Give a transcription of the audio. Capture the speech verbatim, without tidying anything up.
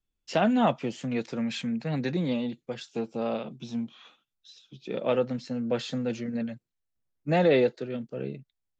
Sen ne yapıyorsun yatırımı şimdi? Hani dedin ya ilk başta da bizim aradım senin başında cümlenin. Nereye yatırıyorsun parayı?